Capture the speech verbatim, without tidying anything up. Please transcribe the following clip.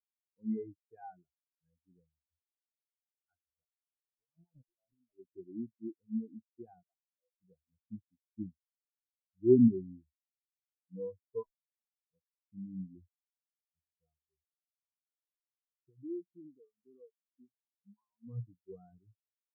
onyeisiala Naịjirịa azịza. Ọrụ malitere ịbụ onyeisiala Naịjirịa na twenty sixteen mgbe o meriri n'ọsọ ọchịchị niile ugboro abụọ. Kedu otu ndọrọndọrọ ọchịchị Muhammadu Buhari